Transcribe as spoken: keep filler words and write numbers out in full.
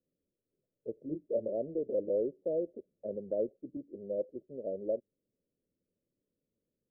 Es liegt am Rande der Leuscheid, einem Waldgebiet im nördlichen Rheinland.